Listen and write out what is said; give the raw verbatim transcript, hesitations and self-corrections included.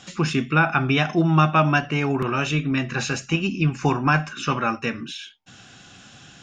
És possible enviar un mapa meteorològic mentre s'estigui informat sobre el temps.